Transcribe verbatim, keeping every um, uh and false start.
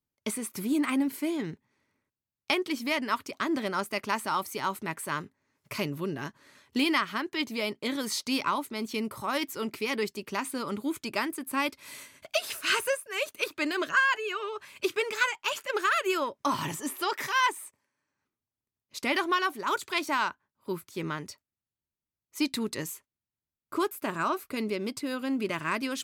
Es ist wie in einem Film. Endlich werden auch die anderen aus der Klasse auf sie aufmerksam. Kein Wunder. Lena hampelt wie ein irres Stehaufmännchen kreuz und quer durch die Klasse und ruft die ganze Zeit: Ich fass es nicht, ich bin im Radio. Ich bin gerade echt im Radio. Oh, das ist so krass. Stell doch mal auf Lautsprecher, ruft jemand. Sie tut es. Kurz darauf können wir mithören, wie der Radiosprecher